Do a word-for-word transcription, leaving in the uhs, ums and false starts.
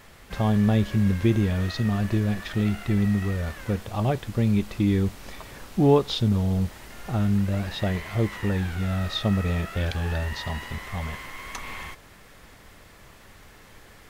time making the videos than I do actually doing the work, but I like to bring it to you, warts and all, and uh, say hopefully uh, somebody out there will learn something from it.